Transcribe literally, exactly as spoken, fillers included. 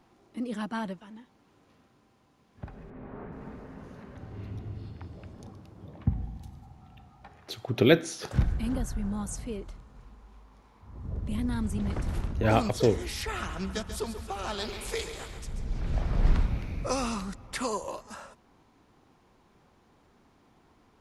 In ihrer Badewanne. Zu guter Letzt. Angers Remorse fehlt. Wer nahm sie mit? Ja, ach so. Scham wird zum fahlen Pferd. Oh, Thor.